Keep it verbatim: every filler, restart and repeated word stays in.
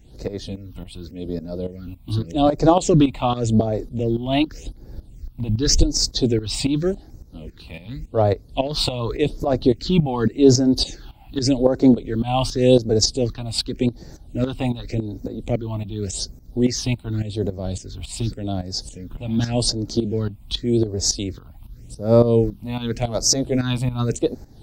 location versus maybe another one. Mm-hmm. Now, it can also be caused by the length, the distance to the receiver. Okay. Right. Also, if like your keyboard isn't isn't working, but your mouse is, but it's still kind of skipping, another thing that can that you probably want to do is resynchronize your devices or synchronize, synchronize the mouse and keyboard to the receiver. So, you know, we're talking about synchronizing and all that's getting